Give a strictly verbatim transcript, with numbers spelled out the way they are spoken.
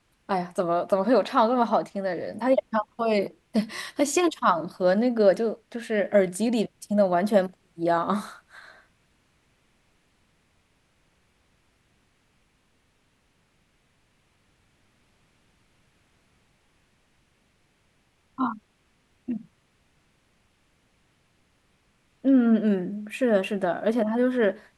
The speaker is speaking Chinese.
哎呀，怎么怎么会有唱这么好听的人？他演唱会，他现场和那个就就是耳机里听的完全不一样。啊，嗯嗯，是的，是的，而且他就是